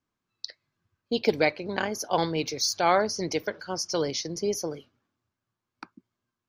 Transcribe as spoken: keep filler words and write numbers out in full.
He could recognize all major stars and different constellations easily.